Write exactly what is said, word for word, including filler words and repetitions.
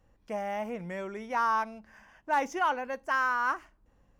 แกเห็นเมลหรือยังรายชื่อออกแล้วนะจ๊ะ